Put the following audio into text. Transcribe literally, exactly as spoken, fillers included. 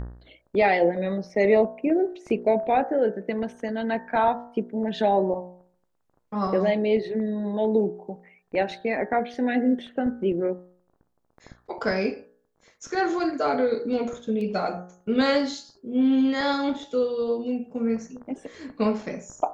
Yeah, ele é mesmo um serial killer, psicopata, ele até tem uma cena na cave, tipo uma jaula. Ele é Oh, mesmo maluco. E acho que é- acaba por ser mais interessante, digo eu. ok. Se calhar vou-lhe dar uma oportunidade, mas não estou muito convencida, É assim, confesso.